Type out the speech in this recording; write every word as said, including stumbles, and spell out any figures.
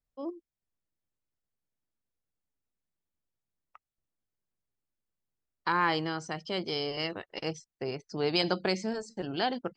Mm. Ay, no, sabes que ayer este, estuve viendo precios de celulares porque